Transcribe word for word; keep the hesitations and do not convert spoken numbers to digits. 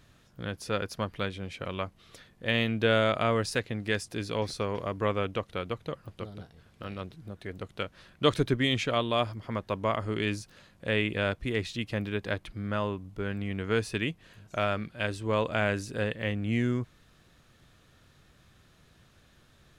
It's uh, it's my pleasure, inshallah. And uh, our second guest is also a brother, doctor, doctor, not doctor, no, no, not not yet doctor, doctor to be, inshallah, Muhammad Tabba, who is a uh, PhD candidate at Melbourne University, um, as well as a, a new